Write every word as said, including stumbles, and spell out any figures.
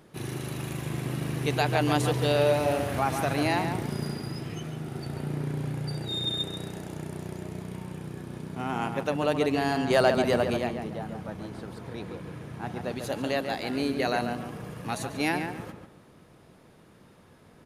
Kita akan masuk ke klasternya. Nah, ketemu lagi dengan dia lagi dia lagi ya. Jangan lupa di subscribe. Nah, kita bisa melihat, nah, ini jalan masuknya.